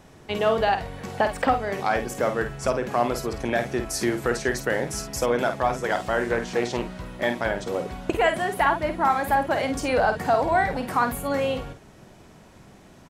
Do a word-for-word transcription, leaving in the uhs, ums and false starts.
I know that that's covered. I discovered Celtic Promise was connected to first year experience. So in that process, I got priority registration and financial aid. Because of South Bay Promise, I was put into a cohort. We constantly